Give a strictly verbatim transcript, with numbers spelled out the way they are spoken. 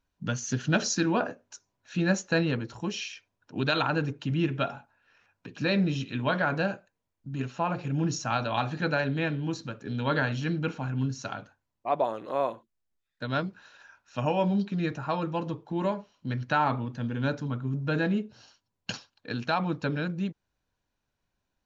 بس في نفس الوقت في ناس تانية بتخش، وده العدد الكبير بقى، بتلاقي ان ج- الوجع ده بيرفع لك هرمون السعادة. وعلى فكرة ده علميا مثبت ان وجع الجيم بيرفع هرمون السعادة. طبعا اه. تمام. فهو ممكن يتحول برضو الكورة من تعب وتمرينات ومجهود بدني. التعب والتمرينات دي